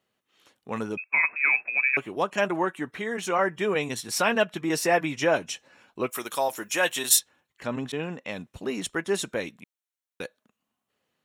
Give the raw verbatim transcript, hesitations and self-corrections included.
One of the look at what kind of work your peers are doing is to sign up to be a Savvy Judge. Look for the call for judges coming soon, and please participate.